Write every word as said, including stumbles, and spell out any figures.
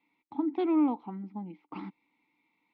컨트롤러 감성이 있을 것 같